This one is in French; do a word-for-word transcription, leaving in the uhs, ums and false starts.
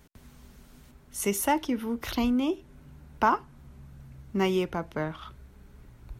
C'est ça que vous craignez, pas? N'ayez pas peur.